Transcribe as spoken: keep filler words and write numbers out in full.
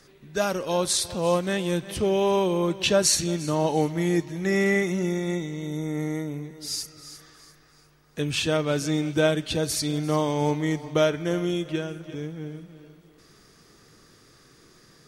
در آستانه تو کسی ناامید نیست، امشب از این در کسی ناامید بر نمیگرده.